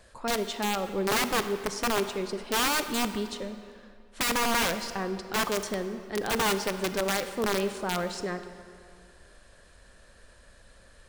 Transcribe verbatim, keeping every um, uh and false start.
quite a child, were labeled with the signatures of Harriet E. Beecher, Father Morris, and Uncle Tim, and others of the delightful Mayflower snack